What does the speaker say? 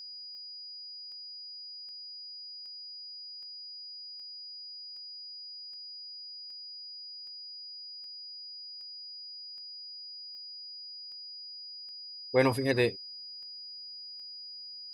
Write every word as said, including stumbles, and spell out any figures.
Bueno, fíjate,